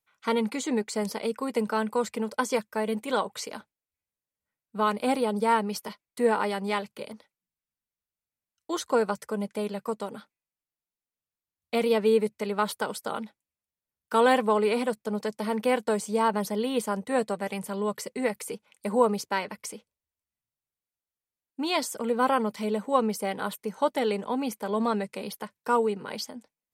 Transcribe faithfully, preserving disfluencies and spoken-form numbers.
Hänen kysymyksensä ei kuitenkaan koskenut asiakkaiden tilauksia, vaan Erjan jäämistä työajan jälkeen. Uskoivatko ne teillä kotona? Erja viivytteli vastaustaan. Kalervo oli ehdottanut, että hän kertoisi jäävänsä Liisan työtoverinsa luokse yöksi ja huomispäiväksi. Mies oli varannut heille huomiseen asti hotellin omista lomamökeistä kauimmaisen.